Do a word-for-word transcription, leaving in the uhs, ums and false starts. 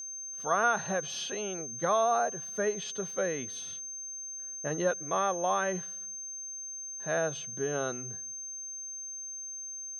For I have seen God face to face, and yet my life has been